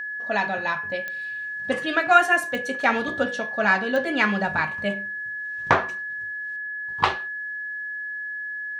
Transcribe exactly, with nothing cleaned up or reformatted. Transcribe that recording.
cioccolato al latte. Per prima cosa spezzettiamo tutto il cioccolato e lo teniamo da parte.